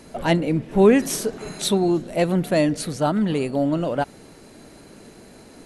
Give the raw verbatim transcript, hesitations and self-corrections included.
Ein Impuls zu eventuellen Zusammenlegungen oder